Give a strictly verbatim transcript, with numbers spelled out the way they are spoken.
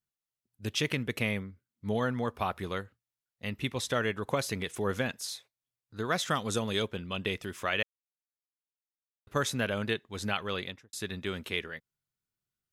the chicken became more and more popular, and people started requesting it for events. The restaurant was only open Monday through Friday. The person that owned it was not really interested in doing catering.